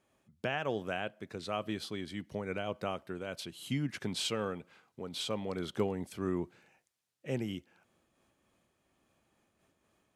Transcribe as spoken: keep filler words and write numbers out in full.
battle that? Because obviously, as you pointed out, Doctor, that's a huge concern when someone is going through any